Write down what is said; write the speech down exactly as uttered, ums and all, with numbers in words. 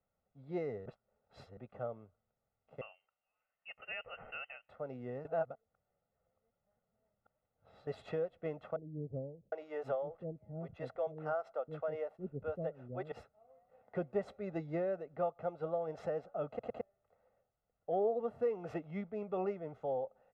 years to become king. twenty years. This church being twenty years old, twenty years old, we've just gone past our twentieth birthday. We just, could this be the year that God comes along and says, okay, all the things that you've been believing for,